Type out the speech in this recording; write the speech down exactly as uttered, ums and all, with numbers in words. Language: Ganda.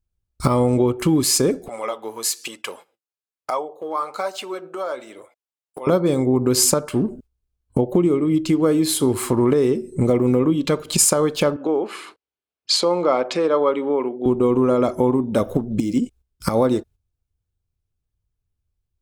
Awo ng'otuuse ku Mulago Hospital. Awo ku wankaaki w'eddwaliro olaba enguudo ssatu okuli oluyitibwa Yusuf Lule nga luno luyita ku kisaawe kya golf, so nga ate era waliwo oluguudo olulala oludda ku bbiri awali